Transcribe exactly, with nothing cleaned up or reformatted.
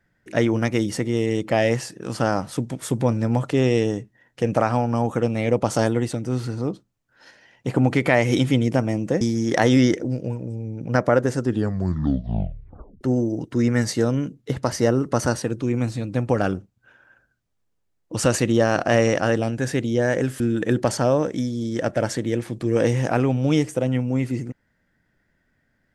Hay una que dice que caes, o sea, supo- suponemos que, que entras a un agujero negro, pasas el horizonte de sucesos. Es como que caes infinitamente. Y hay un- un- una parte de esa teoría muy loca. Tu, tu dimensión espacial pasa a ser tu dimensión temporal. O sea, sería, eh, adelante sería el, f- el pasado y atrás sería el futuro. Es algo muy extraño y muy difícil.